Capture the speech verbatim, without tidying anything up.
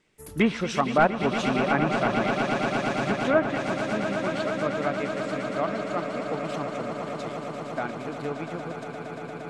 বিশ্ব সংবাদ পড়ছি আনিস আহমেদ। যুক্তরাষ্ট্রের প্রতিনিধি পরিষদ গতরাতে প্রেসিডেন্ট ডোনাল্ড ট্রাম্পকে অভিশংসন করেছে। তার বিরুদ্ধে অভিযোগ